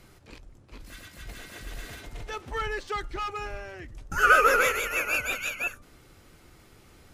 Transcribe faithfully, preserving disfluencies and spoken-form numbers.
The British are coming!